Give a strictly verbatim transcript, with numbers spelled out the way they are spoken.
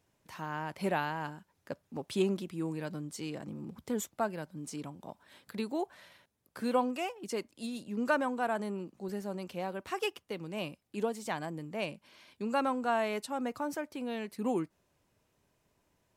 다 대라. 그러니까 뭐 비행기 비용이라든지 아니면 뭐 호텔 숙박이라든지 이런 거. 그리고 그런 게 이제 이 윤가명가라는 곳에서는 계약을 파기했기 때문에 이루어지지 않았는데 윤가명가에 처음에 컨설팅을 들어올